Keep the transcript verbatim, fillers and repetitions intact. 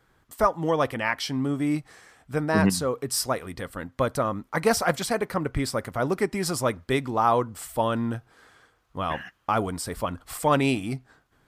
felt more like an action movie than that. Mm-hmm. So it's slightly different. But um, I guess I've just had to come to peace. Like if I look at these as like big, loud, fun, well, I wouldn't say fun, funny